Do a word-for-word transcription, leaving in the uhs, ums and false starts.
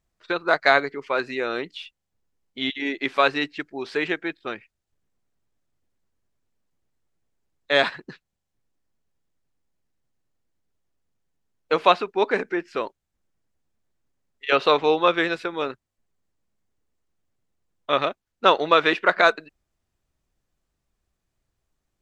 por cento da carga que eu fazia antes e, e fazer, tipo, seis repetições. É, eu faço pouca repetição. E eu só vou uma vez na semana. Aham. Não, uma vez pra cada.